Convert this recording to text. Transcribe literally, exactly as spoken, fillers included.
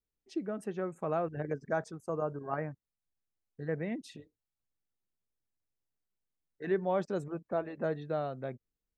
Antigão, você já ouviu falar, o Resgate do Soldado Ryan? Ele é bem antigo. Ele mostra as brutalidades da, da guerra.